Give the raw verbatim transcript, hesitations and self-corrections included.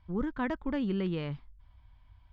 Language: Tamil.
ஒரு கடை கூட இல்லையே.